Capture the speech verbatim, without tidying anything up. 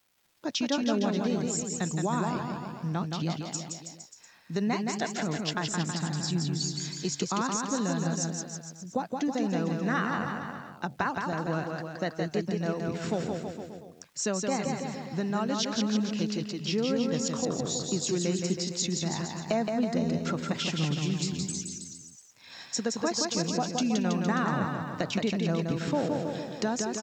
But you don't know what it is and why, not yet. The next approach I sometimes use is to ask the learners, what do they know now about their work that they didn't know before? So again, the knowledge communicated during this course is related to their everyday professional duties. So the question, what do you know now that you didn't know before, doesn't